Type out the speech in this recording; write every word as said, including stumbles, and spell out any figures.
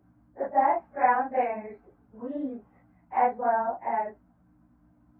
The best ground bears weeds as well as